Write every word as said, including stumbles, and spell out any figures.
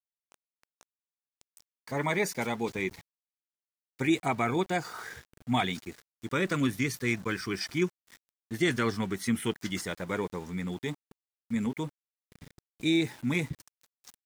Корморезка работает при оборотах маленьких. И поэтому здесь стоит большой шкив. Здесь должно быть семьсот пятьдесят оборотов в минуту. минуту. И мы